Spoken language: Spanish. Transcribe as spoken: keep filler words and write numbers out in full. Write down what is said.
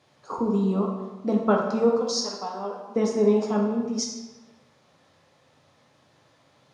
judío del Partido Conservador desde Benjamín